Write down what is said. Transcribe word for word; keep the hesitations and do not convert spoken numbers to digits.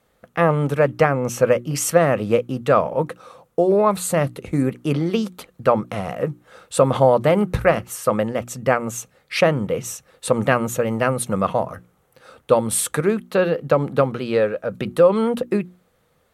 andra dansare i Sverige idag, oavsett hur elit de är, som har den press som en Let's Dance-kändis som dansar en dansnummer har. De skruter, de, de blir bedömd ut,